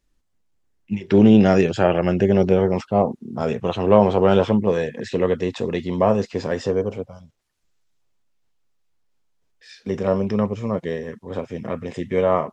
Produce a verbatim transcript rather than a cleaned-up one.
Ni tú ni nadie, o sea, realmente que no te reconozca nadie. Por ejemplo, vamos a poner el ejemplo de, es que lo que te he dicho, Breaking Bad, es que ahí se ve perfectamente. Es literalmente una persona que, pues al fin, al principio era